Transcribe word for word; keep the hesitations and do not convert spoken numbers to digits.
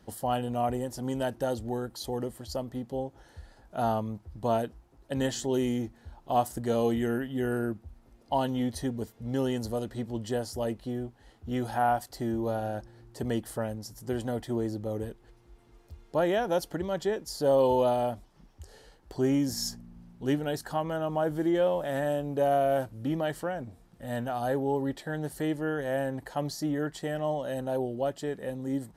find an audience. I mean, that does work sort of for some people, um, but initially off the go, you're you're on YouTube with millions of other people just like you. You have to uh, to make friends. There's no two ways about it. But yeah, that's pretty much it. So uh, please leave a nice comment on my video and uh, be my friend. And I will return the favor and come see your channel, and I will watch it and leave